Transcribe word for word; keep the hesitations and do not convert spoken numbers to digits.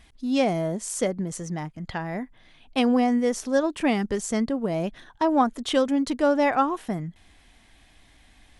"Yes," said Missus McIntyre, "and when this little tramp is sent away, I want the children to go there often."